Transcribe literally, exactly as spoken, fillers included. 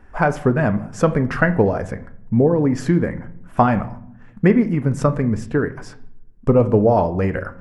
has for them something tranquilizing, morally soothing, final, maybe even something mysterious. But of the wall later.